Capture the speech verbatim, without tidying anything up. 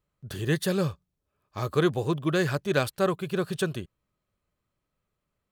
ଧୀରେ ଚାଲ । ଆଗରେ ବହୁତ ଗୁଡ଼ାଏ ହାତୀ ରାସ୍ତା ରୋକିକି ରଖିଚନ୍ତି ।